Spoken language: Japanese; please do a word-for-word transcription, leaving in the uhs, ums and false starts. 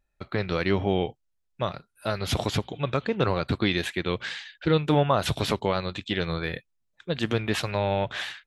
バックエンドは両方、まあ、あの、そこそこ、まあ、バックエンドの方が得意ですけど、フロントもまあ、そこそこ、あの、できるので、まあ、自分でその、